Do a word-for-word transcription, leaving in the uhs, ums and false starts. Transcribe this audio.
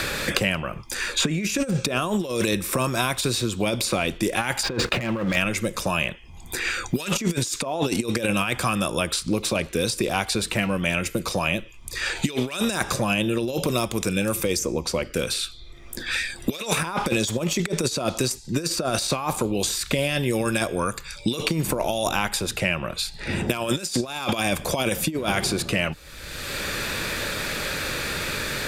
the camera. So you should have downloaded from Axis's website the Axis Camera Management Client. Once you've installed it, you'll get an icon that looks, looks like this, the Axis Camera Management Client. You'll run that client, it'll open up with an interface that looks like this. What'll happen is once you get this up, this, this uh, software will scan your network looking for all Axis cameras. Now in this lab, I have quite a few Axis cameras.